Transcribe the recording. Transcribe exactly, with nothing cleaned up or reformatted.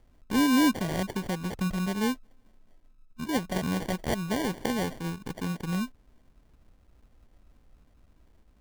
You knew, Tad, he said discontentedly. Yes, that miss I said very seriously, it seems to me.